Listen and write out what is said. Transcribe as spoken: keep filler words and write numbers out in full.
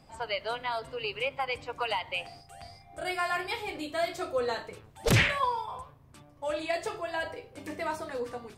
de dona o tu libreta de chocolate. Regalar mi agendita de chocolate. ¡No! Olía a chocolate. Es que este vaso me gusta mucho.